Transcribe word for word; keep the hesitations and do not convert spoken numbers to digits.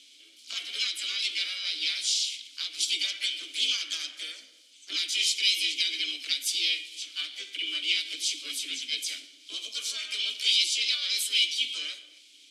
Partidul Național Liberal la Iași a câștigat pentru prima dată în acești treizeci de ani de democrație atât primăria cât și Consiliul Județean. Mă bucur foarte mult că ieșenii au ales o echipă